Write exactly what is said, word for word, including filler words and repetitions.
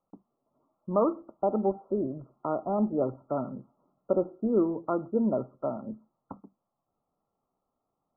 Most edible seeds are angiosperms, but a few are gymnosperms.